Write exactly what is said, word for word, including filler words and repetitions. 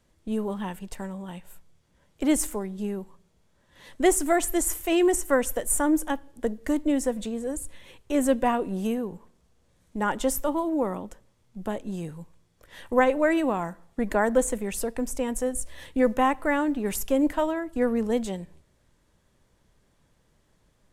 you will have eternal life. It is for you. This verse, this famous verse that sums up the good news of Jesus, is about you. Not just the whole world, but you. Right where you are, regardless of your circumstances, your background, your skin color, your religion.